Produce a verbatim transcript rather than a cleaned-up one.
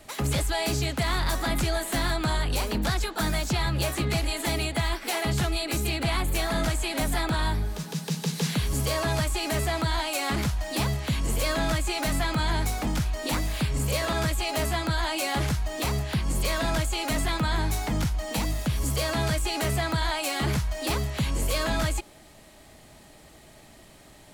Все свои счета оплатила сама. Я не плачу по ночам, я теперь не занята. Хорошо мне без тебя, сделала себя сама. Сделала себя сама я, я сделала себя сама. Я сделала себя сама я, я сделала себя сама. Я сделала себя сама я, я сделала себя.